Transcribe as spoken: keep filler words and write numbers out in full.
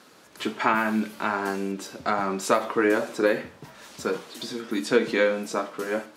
Japan and um, South Korea today. So specifically Tokyo and South Korea.